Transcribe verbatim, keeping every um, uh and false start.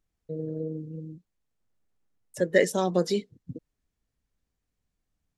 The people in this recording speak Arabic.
مم، تصدقي صعبة دي.